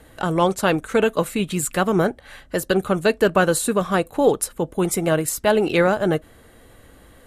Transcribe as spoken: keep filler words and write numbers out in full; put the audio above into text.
a long-time critic of Fiji's government, has been convicted by the Suva High Court for pointing out a spelling error in a